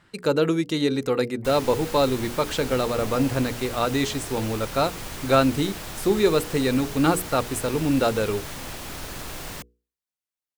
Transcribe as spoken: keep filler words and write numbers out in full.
ಈ ಕದಡುವಿಕೆಯಲ್ಲಿ ತೊಡಗಿದ್ದ ಬಹುಪಾಲು ವಿಪಕ್ಷಗಳವರ ಬಂಧನಕ್ಕೆ ಆದೇಶಿಸುವ ಮೂಲಕ ಗಾಂಧಿ ಸುವ್ಯವಸ್ಥೆಯನ್ನು ಪುನಃಸ್ಥಾಪಿಸಲು ಮುಂದಾದರು.